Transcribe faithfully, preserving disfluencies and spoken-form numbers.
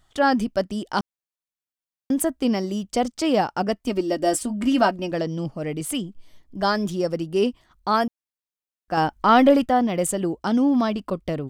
ರಾಷ್ಟ್ರಾಧಿಪತಿ ಅಹಲ್ಯ ಸಂಸತ್ತಿನಲ್ಲಿ ಚರ್ಚೆಯ ಅಗತ್ಯವಿಲ್ಲದ ಸುಗ್ರೀವಾಜ್ಞೆಗಳನ್ನು ಹೊರಡಿಸಿ, ಗಾಂಧಿಯವರಿಗೆ ಆದೇಶಪೂರ್ವಕ ಆಡಳಿತ ನಡೆಸಲು ಅನುವು ಮಾಡಿಕೊಟ್ಟರು.